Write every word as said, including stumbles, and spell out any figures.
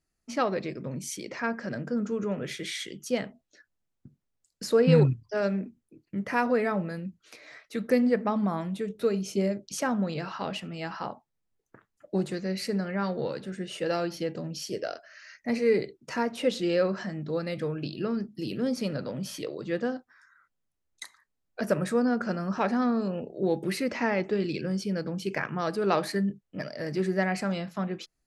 效的这个东西，它可能更注重的是实践。所以我觉嗯。得，嗯，它会让我们就跟着帮忙，就做一些项目也好，什么也好，我觉得是能让我就是学到一些东西的。但是它确实也有很多那种理论理论性的东西，我觉得呃，怎么说呢？可能好像我不是太对理论性的东西感冒，就老师呃，就是在那上面放着屁